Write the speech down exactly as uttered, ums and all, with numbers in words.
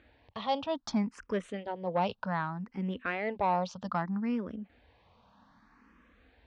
A hundred tints glistened on the white ground and the iron bars of the garden railing.